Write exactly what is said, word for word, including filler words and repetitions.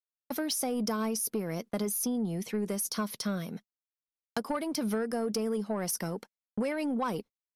Never say die spirit that has seen you through this tough time. According to Virgo Daily Horoscope, wearing white